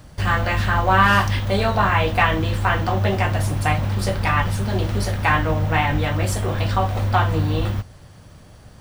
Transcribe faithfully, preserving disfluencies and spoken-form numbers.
ทางนะคะว่านโยบายการรีฟันต้องเป็นการตัดสินใจของผู้จัดการซึ่งตอนนี้ผู้จัดการโรงแรมยังไม่สะดวกให้เข้าพบตอนนี้